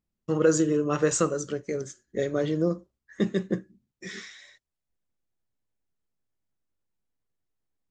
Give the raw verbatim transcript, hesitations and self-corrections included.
Um brasileiro, uma versão das Branquelas. Já imaginou?